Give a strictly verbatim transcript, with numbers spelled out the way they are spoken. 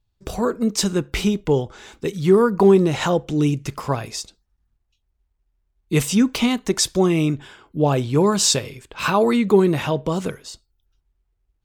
important to the people that you're going to help lead to Christ. If you can't explain why you're saved, how are you going to help others?